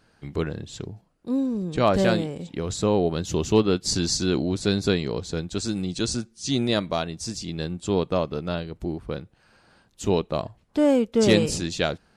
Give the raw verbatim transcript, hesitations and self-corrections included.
不能说。嗯，就好像有时候我们所说的此时无声胜有声，就是你就是尽量把你自己能做到的那个部分做到，对对，坚持下去。